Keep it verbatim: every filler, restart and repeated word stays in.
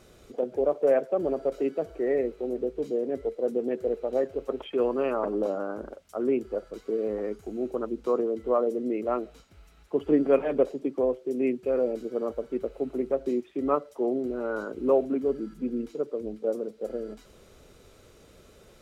ancora aperta, ma una partita che, come hai detto bene, potrebbe mettere parecchia pressione al, all'Inter, perché comunque una vittoria eventuale del Milan costringerebbe a tutti i costi l'Inter a giocare una partita complicatissima con eh, l'obbligo di, di vincere per non perdere terreno.